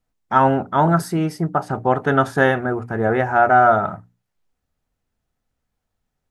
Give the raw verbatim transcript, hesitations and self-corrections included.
Aún, aún así, sin pasaporte, no sé, me gustaría viajar a,